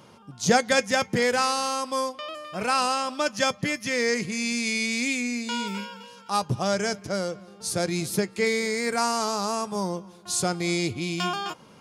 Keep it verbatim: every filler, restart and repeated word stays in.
जग जपे राम राम जप जेही अभरत सरिस के राम सनेही।